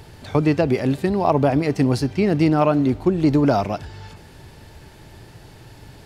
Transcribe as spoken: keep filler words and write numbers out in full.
حدد ب ألف وأربعمائة وستين دينارا لكل دولار.